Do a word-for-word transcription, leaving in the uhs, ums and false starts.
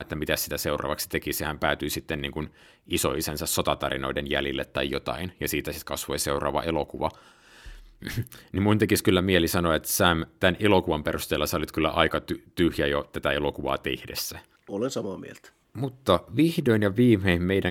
että mitä sitä seuraavaksi tekisi. Hän päätyi sitten niin kuin isoisänsä sotatarinoiden jäljille tai jotain, ja siitä sitten kasvoi seuraava elokuva. Niin mun tekisi kyllä mieli sanoa, että Sam, tämän elokuvan perusteella sä olit kyllä aika tyhjä jo tätä elokuvaa tehdessä. Olen samaa mieltä. Mutta vihdoin ja viimein meidän